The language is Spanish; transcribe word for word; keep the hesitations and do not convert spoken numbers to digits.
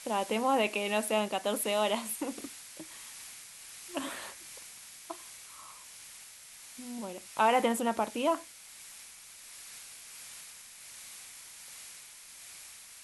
Tratemos de que no sean catorce horas. Bueno, ¿ahora tenés una partida?